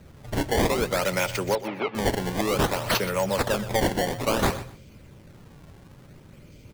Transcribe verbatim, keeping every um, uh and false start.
Further about him after what we witnessed in the U S considered almost unprecedented findings.